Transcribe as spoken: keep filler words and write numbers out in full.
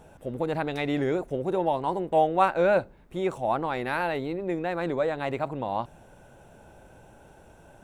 ผมควรจะทำยังไงดีหรือผมควรจะบอกน้องตรงๆว่าเออพี่ขอหน่อยนะอะไรอย่างนี้นิดนึงได้ไหมหรือว่ายังไงดีครับคุณหมอ